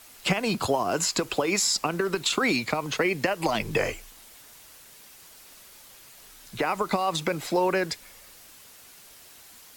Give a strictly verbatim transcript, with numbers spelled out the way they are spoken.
Kenny Claus to place under the tree come trade deadline day. Gavrikov's been floated.